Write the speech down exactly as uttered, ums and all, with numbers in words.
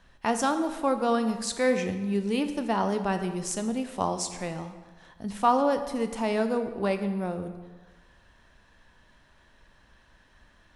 As on the foregoing excursion, you leave the valley by the Yosemite Falls Trail and follow it to the Tioga Wagon Road.